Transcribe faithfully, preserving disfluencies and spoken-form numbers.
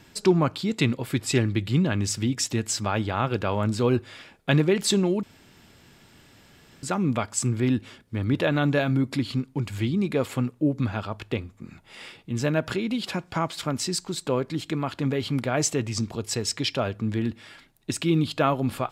Das Dom markiert den offiziellen Beginn eines Wegs, der zwei Jahre dauern soll. Eine Weltsynode zusammenwachsen will, mehr Miteinander ermöglichen und weniger von oben herab denken. In seiner Predigt hat Papst Franziskus deutlich gemacht, in welchem Geist er diesen Prozess gestalten will. Es gehe nicht darum,